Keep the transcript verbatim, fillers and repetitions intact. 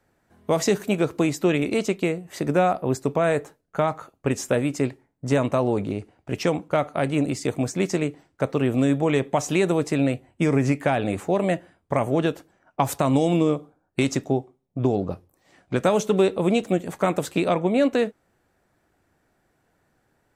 во всех книгах по истории этики всегда выступает как представитель деонтологии, причем как один из тех мыслителей, которые в наиболее последовательной и радикальной форме проводят автономную этику долга. Для того, чтобы вникнуть в кантовские аргументы,